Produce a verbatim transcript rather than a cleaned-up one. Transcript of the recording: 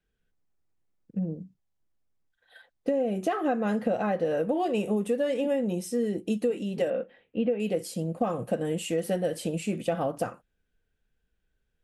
嗯。对，这样还蛮可爱的。不过你，我觉得，因为你是一对一的、一对一的情况，可能学生的情绪比较好掌